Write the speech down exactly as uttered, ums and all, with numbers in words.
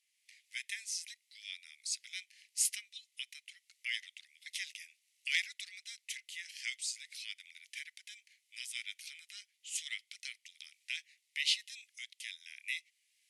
Vatensizlik guvohnomasi bilan Istanbul Atatürk aerodromiga kelgan. Aerodromida Turkiya xavfsizlik xodimlari tarafidan nazoratxonada so'roqqa tortilganda beshidan o'tganlarni